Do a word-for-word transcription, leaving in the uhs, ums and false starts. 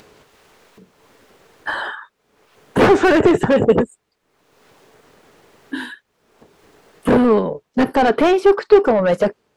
それです、それです。そう。だから転職とかもめちゃ